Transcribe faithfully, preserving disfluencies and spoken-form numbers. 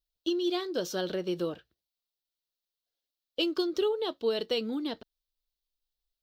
y mirando a su alrededor. Encontró una puerta en una